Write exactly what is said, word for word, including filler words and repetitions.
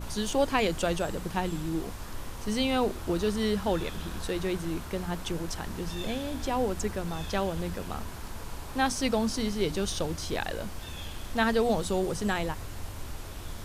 直说他也拽拽的不太理我，只是因为我就是厚脸皮，所以就一直跟他纠缠，就是哎、欸、教我这个嘛，教我那个嘛。那试公试一试也就熟起来了。那他就问我说我是哪里来，